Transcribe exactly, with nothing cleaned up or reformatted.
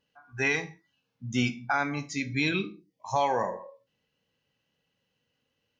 de The Amityville Horror.